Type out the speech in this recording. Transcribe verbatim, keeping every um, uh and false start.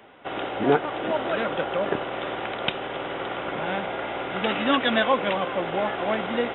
Non. Dis donc, caméra, on ne verra pas le bois. Ouais, dis-le.